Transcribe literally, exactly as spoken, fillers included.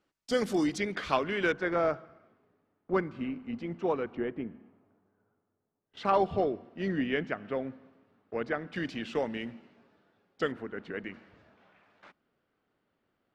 政府已经考虑了这个问题，已经做了决定。稍后英语演讲中，我将具体说明政府的决定。